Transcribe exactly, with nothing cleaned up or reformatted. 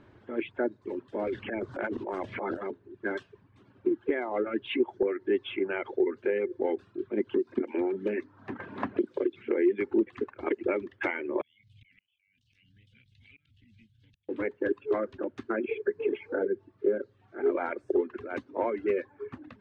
داشتن دنبال کردن موفقم بودن که حالا چی خورده چی نخورده با که تمام اسرائیل بود که قبلا تنهایی کمک چهار تا پنج به کشور دیگه ابرقدرت های